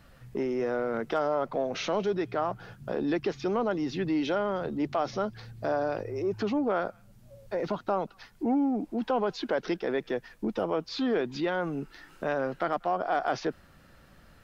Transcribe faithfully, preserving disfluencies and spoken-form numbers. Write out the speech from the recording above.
Et euh, quand, quand on change de décor, euh, le questionnement dans les yeux des gens, des passants, euh, est toujours euh, importante. Où, où t'en vas-tu, Patrick, avec où t'en vas-tu, Diane, euh, par rapport à, à cette